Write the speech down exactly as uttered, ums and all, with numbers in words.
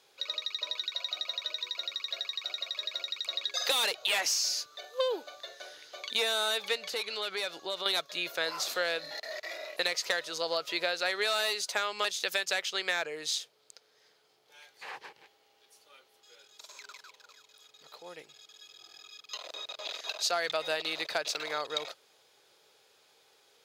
Got it, yes! Woo! Yeah, I've been taking the liberty of leveling up defense for the next character's level up because I realized how much defense actually matters. Recording. Sorry about that, I need to cut something out real quick.